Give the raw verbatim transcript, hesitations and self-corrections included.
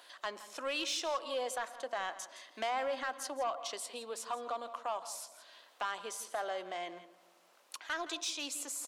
And three short years after that, Mary had to watch as he was hung on a cross by his fellow men. How did she sustain